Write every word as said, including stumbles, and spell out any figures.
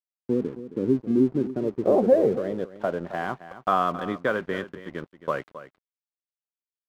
So his movement penalty. Oh, hey. Brain is cut in half, um, and he's got advantage against like like